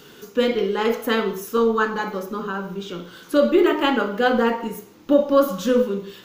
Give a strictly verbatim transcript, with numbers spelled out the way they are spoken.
spend a lifetime with someone that does not have vision. So be that kind of girl that is purpose driven.